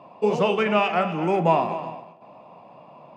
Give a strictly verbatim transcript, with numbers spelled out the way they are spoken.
Rosalina and Luma.